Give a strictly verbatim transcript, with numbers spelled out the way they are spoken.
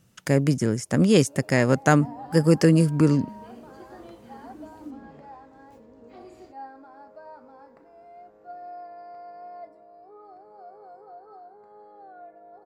обиделась. Там есть такая, вот там какой-то у них был...